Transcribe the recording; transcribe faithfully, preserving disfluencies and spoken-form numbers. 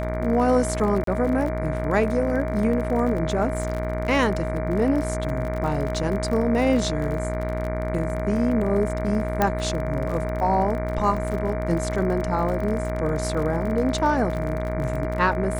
while a strong government, if regular, uniform, and just, and if administered by gentle measures, is the most effectual of all possible instrumentalities for surrounding childhood with an atmosphere